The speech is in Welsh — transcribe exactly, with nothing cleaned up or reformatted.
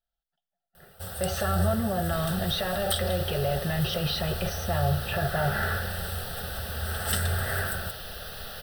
Fe safon nhw yno yn siarad gyda'i gilydd mewn lleisiau isel, rhyfedd.